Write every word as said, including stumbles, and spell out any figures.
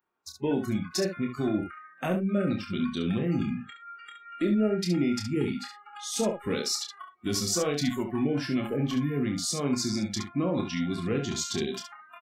both in technical and management domain. In nineteen eighty-eight, SOCREST, the Society for Promotion of Engineering, Sciences and Technology, was registered.